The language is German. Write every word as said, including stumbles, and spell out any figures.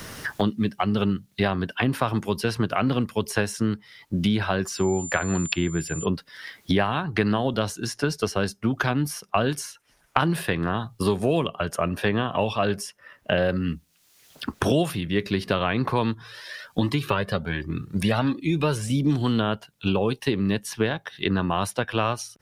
und mit anderen, ja, mit einfachen Prozessen, mit anderen Prozessen, die halt so gang und gäbe sind. Und ja, genau das ist es. Das heißt, du kannst als Anfänger, sowohl als Anfänger, auch als ähm, Profi wirklich da reinkommen und dich weiterbilden. Wir haben über siebenhundert Leute im Netzwerk in der Masterclass